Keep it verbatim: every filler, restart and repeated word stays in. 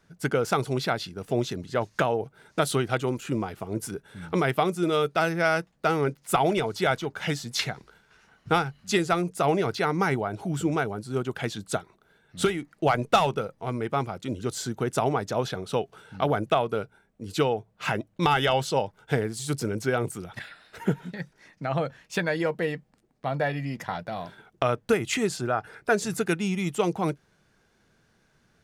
这个上冲下洗的风险比较高，那所以他就去买房子。嗯啊、买房子呢，大家当然早鸟价就开始抢，那建商早鸟价卖完，户数卖完之后就开始涨。所以晚到的啊没办法，就你就吃亏，早买早享受啊，晚到的你就喊骂妖兽，嘿，就只能这样子了。然后现在又被房贷利率卡到，呃，对，确实啦，但是这个利率状况。